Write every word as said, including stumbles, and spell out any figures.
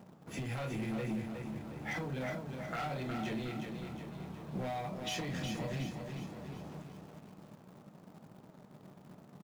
في هذه الليلة حول عالم جليل وشيخ فضيل